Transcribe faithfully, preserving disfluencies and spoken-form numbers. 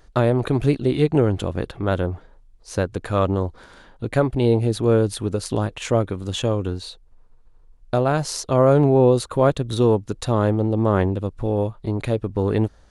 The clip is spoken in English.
"I am completely ignorant of it, madam," said the cardinal, accompanying his words with a slight shrug of the shoulders. "Alas, our own wars quite absorb the time and the mind of a poor, incapable infant."